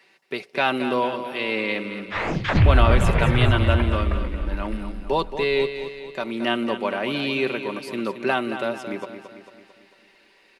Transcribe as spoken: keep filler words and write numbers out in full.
pescando, eh, bueno, a veces también andando en, en algún bote, caminando por ahí, reconociendo plantas. Mi